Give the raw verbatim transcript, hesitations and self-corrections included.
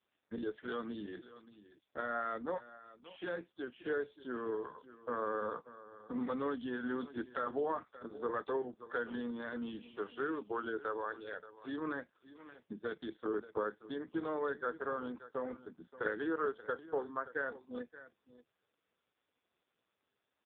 если он есть. А, ну, к счастью, к счастью, а, многие люди того золотого поколения, они еще живы, более того, они активны, записывают пластинки новые, как Роллинг Стоунс, гастролируют, как Пол Маккартни.